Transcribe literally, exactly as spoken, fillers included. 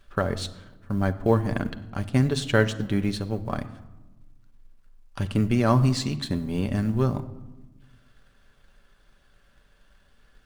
price from my poor hand, I can discharge the duties of a wife. I can be all he seeks in me and will.